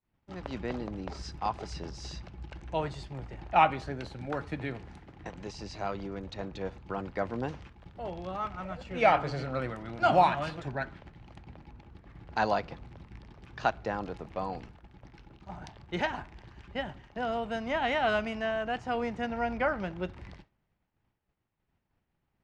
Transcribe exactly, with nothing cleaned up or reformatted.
How long have you been in these offices? Oh, I just moved in. Obviously, there's some work to do. And this is how you intend to run government? Oh, well, I'm, I'm not sure. The office isn't really where we would no, want no, to run. I like it. Cut down to the bone. Uh, yeah, yeah. No, then, yeah, yeah. I mean, uh, that's how we intend to run government, with